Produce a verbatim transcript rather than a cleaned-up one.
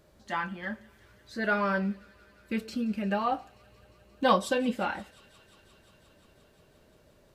down here. Sit on fifteen Candela. No, seventy-five.